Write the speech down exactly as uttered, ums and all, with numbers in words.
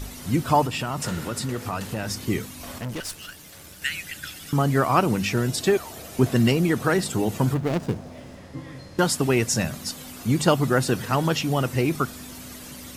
You call the shots on what's in your podcast queue. And guess what? Now you can call them on your auto insurance too, with the Name Your Price tool from Progressive. Just the way it sounds. You tell Progressive how much you want to pay for